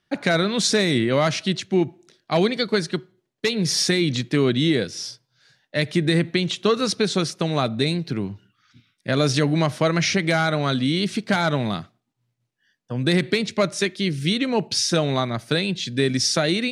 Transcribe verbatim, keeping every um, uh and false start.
Ah, cara, eu não sei. Eu acho que, tipo, a única coisa que eu pensei de teorias é que, de repente, todas as pessoas que estão lá dentro, elas, de alguma forma, chegaram ali e ficaram lá. Então, de repente, pode ser que vire uma opção lá na frente deles saírem